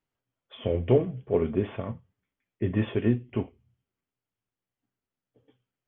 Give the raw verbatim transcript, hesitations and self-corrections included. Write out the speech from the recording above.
Son don pour le dessin est décelé tôt.